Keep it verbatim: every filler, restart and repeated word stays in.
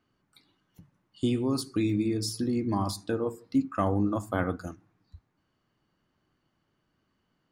He was previously Master of the Crown of Aragon.